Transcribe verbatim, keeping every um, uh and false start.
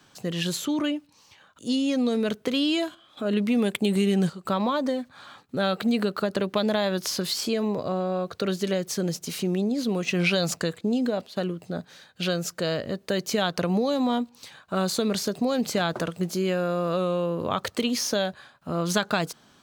режиссурой. И номер три – любимая книга Ирины Хакамады. Книга, которая понравится всем, кто разделяет ценности феминизма. Очень женская книга, абсолютно женская. Это «Театр Моэма», Сомерсет Моэм театр, где актриса в закате